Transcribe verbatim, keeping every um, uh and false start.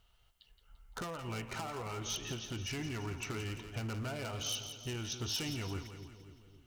Currently, Kairos is the junior retreat and Emmaus is the senior retreat.